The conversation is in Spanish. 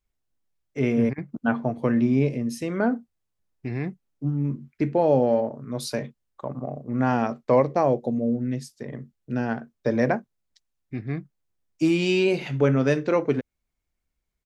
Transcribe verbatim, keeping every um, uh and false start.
eh, Ujú, una ajonjolí encima, ujú. un tipo, no sé, como una torta o como un, este, una telera. Ujú. Y bueno, dentro, pues